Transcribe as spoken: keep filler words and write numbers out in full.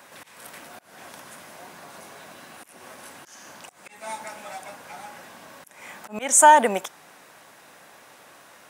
Pemirsa, demikian